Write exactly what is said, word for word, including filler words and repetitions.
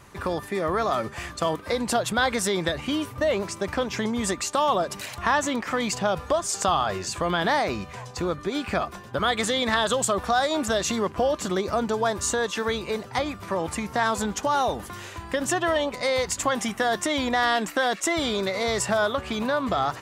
Michael Fiorillo told In Touch magazine that he thinks the country music starlet has increased her bust size from an A to a B cup. The magazine has also claimed that she reportedly underwent surgery in April two thousand twelve. Considering it's twenty thirteen and thirteen is her lucky number,